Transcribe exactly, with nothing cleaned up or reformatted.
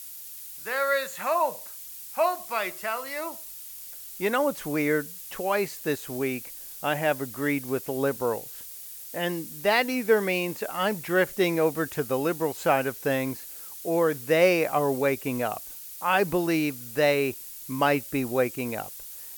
There is hope. Hope, I tell you. You know what's weird? Twice this week, I have agreed with the liberals. And that either means I'm drifting over to the liberal side of things, or they are waking up. I believe they might be waking up.